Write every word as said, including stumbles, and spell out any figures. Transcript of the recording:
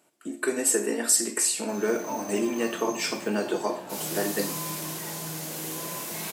Il connaît sa dernière sélection le en éliminatoires du championnat d'Europe contre l'Albanie.